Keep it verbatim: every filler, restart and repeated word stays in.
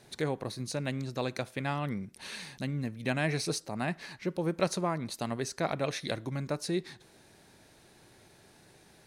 prosince není zdaleka finální. Není nevídané, že se stane, že po vypracování stanoviska a další argumentaci